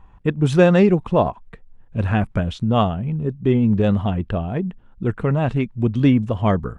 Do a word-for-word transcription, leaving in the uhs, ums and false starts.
It was then eight o'clock. At half past nine, it being then high tide, the Carnatic would leave the harbor.